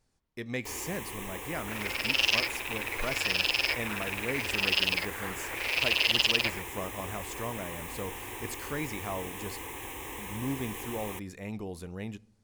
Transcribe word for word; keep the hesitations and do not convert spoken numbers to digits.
it makes sense when, like, yeah, I'm in this deep front split pressing, and my legs are making the difference, like which leg is in front on how strong I am. So it's crazy how just moving through all of these angles and range